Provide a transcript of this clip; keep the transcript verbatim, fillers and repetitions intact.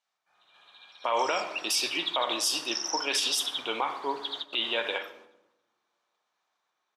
Paola est séduite par les idées progressistes de Marco et y adhère.